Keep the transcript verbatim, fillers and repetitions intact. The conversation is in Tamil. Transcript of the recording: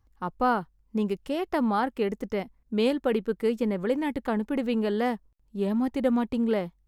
அப்பா, நீங்க கேட்ட மார்க் எடுத்துட்டேன். மேல் படிப்புக்கு என்ன வெளிநாட்டுக்கு அனுப்பிடுவீங்கல்ல? ஏமாத்திட மாட்டீங்களே?